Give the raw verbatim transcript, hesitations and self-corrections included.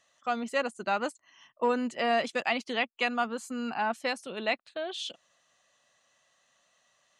Ich freue mich sehr, dass du da bist. Und äh, ich würde eigentlich direkt gerne mal wissen, äh, fährst du elektrisch?